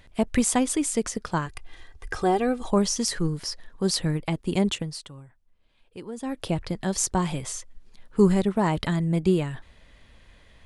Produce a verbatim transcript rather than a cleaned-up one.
At precisely six o'clock, the clatter of horses' hoofs was heard at the entrance door. It was our captain of Spahis, who had arrived on Medea.